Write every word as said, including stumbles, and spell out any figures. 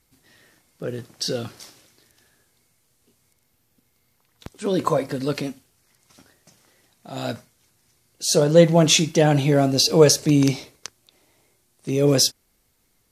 but it's uh, it's really quite good looking. Uh, so I laid one sheet down here on this O S B, the O S